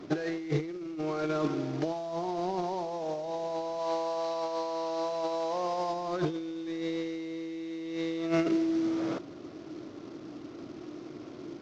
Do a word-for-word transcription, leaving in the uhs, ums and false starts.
عليهم ولا الضالين